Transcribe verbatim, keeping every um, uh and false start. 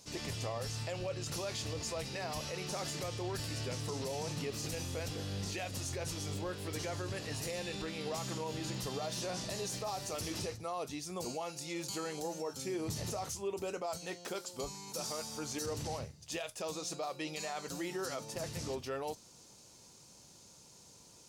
the guitars, and what his collection looks like now, and he talks about the work he's done for Roland, Gibson, and Fender. Jeff discusses his work for the government, his hand in bringing rock and roll music to Russia, and his thoughts on new technologies and the ones used during World War Two, and talks a little bit about Nick Cook's book, The Hunt for Zero Point. Jeff tells us about being an avid reader of technical journals,